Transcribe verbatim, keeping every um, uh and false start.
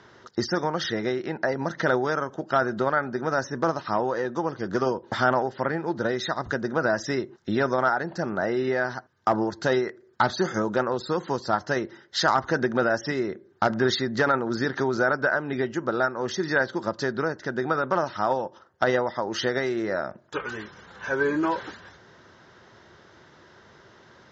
isagoona sheegay in ay mar kale weerar ku qaadi doonaan degmadaasi Balad Xaawo ee gobolka Gado waxaana uu fariin u diray shacabka degmadaasi iyadoona arintan ay abuurtay cabsi xoogan oo soo food saartay shacabka degmadaasi. Cabdirashiid Janan wasiirka wasaaradda amniga Jubbaland oo shir jiraad ku qabtay duleedka degmada Balad Xaawo ayaa waxa uu sheegay habeeno